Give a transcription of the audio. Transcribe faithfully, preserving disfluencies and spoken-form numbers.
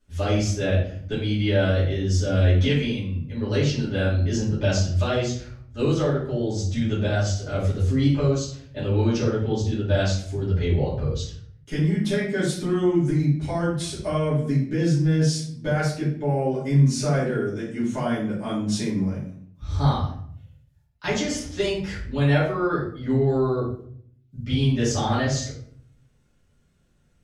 advice that the media is uh, giving in relation to them isn't the best advice. Those articles do the best uh, for the free post, and the Woj articles do the best for the paywalled post. Can you take us through the parts of the Business Basketball Insider that you find unseemly? Huh. I just think whenever you're being dishonest